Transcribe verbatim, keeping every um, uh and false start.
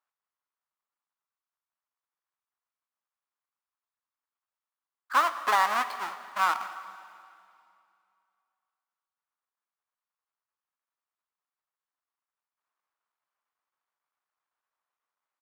हाँ, प्लैनेट है, हाँ।